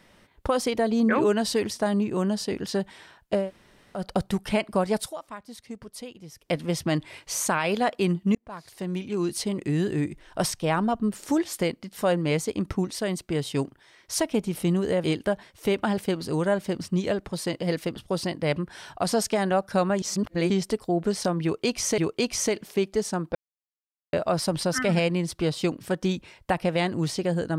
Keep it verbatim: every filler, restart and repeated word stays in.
Prøv at se, der er lige en jo. ny undersøgelse, der er en ny undersøgelse, øh, og, og du kan godt. Jeg tror faktisk hypotetisk, at hvis man sejler en nybagt familie ud til en øde ø, og skærmer dem fuldstændigt for en masse impulser og inspiration, så kan de finde ud af ældre femoghalvfems, otteoghalvfems, nioghalvfems procent af dem, og så skal jeg nok komme i den sidste gruppe, som jo ikke selv, jo ikke selv fik det som børn, og som så skal have en inspiration, fordi der kan være en usikkerhed, når